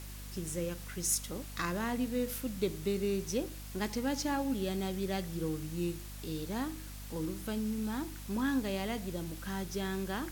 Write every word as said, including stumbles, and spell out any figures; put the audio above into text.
kkiriza ya Kristo abaali beefudde ebbereegye nga tebakyawulira na biragiro bye. Era oluvannyuma Mwanga yalagira Mukaajanga